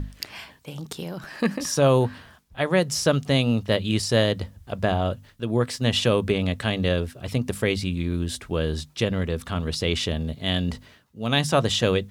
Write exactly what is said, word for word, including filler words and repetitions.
Thank you. So I read something that you said about the works in this show being a kind of, I think the phrase you used was generative conversation. And when I saw the show, it